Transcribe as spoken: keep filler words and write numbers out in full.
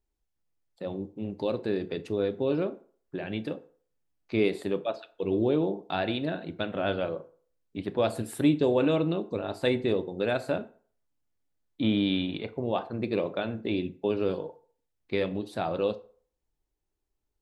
O sea, un, un corte de pechuga de pollo, planito, que se lo pasa por huevo, harina y pan rallado. Y se puede hacer frito o al horno, con aceite o con grasa, y es como bastante crocante y el pollo queda muy sabroso.